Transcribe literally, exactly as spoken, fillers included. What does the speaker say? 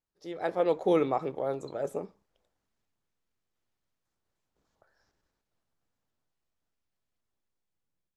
die einfach nur Kohle machen wollen, so weißt du.